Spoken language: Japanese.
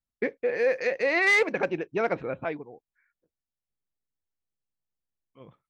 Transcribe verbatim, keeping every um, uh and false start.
え、え、え、え、えー、みたいな感じでやらなかったですか、最後の。うん。